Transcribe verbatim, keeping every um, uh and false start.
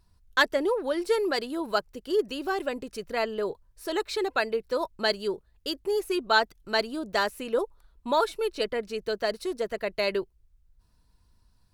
అతను ఉల్జన్ మరియు వక్త్ కి దీవార్ వంటి చిత్రాలలో సులక్షణ పండిట్తో మరియు ఇత్నీ సి బాత్ మరియు దాసిలో మౌష్మీ ఛటర్జీతో తరచూ జతకట్టాడు.